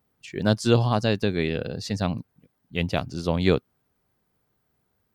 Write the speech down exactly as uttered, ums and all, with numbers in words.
学。那之后他在这个线上演讲之中也有